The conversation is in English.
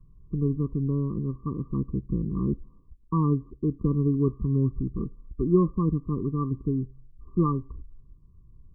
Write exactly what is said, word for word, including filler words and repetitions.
the result of male in your fight or flight system, right? As it generally would for most people. But your fight or flight was obviously flight.